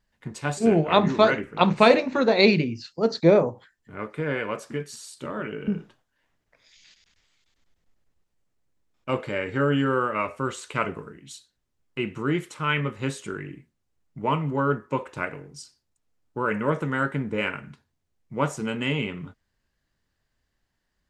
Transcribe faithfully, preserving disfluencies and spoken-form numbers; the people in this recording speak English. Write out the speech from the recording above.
Contestant, Ooh, I'm, fi- I'm fighting for the eighties. Let's go. Okay, let's get started. Okay, here are your uh, first categories. A Brief Time of History, one-word book titles. We're a North American band. What's in a name?